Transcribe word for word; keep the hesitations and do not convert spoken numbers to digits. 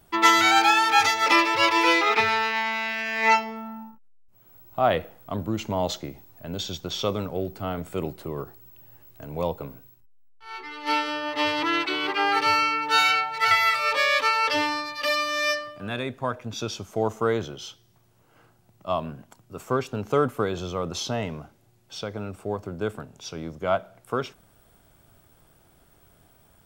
Hi, I'm Bruce Malski, and this is the Southern Old Time Fiddle Tour, and welcome. And that eight part consists of four phrases. Um, the first and third phrases are the same. Second and fourth are different. So you've got first,